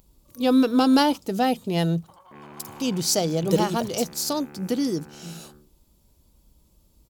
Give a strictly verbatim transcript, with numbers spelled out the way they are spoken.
Ja, man märkte verkligen det du säger. De här hade ett sånt driv.